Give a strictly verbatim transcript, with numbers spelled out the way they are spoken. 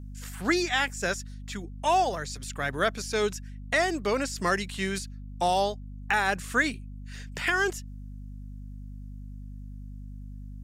free access to all our subscriber episodes, and bonus Smarty Qs, all ad-free. Parents,